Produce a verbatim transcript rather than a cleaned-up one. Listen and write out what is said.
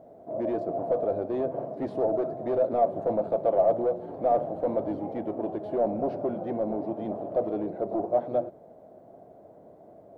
ياسر في الفترة هذه في صعوبات كبيرة، نعرفوا فما خطر عدوى، نعرفوا فما دي زوتي دو بروتكسيون مش كل ديما موجودين في القدر اللي نحبوه احنا.